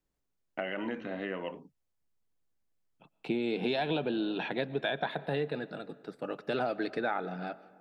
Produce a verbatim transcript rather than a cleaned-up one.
غنتها هي برضه. اوكي، هي اغلب الحاجات بتاعتها حتى هي كانت، انا كنت اتفرجت لها قبل كده على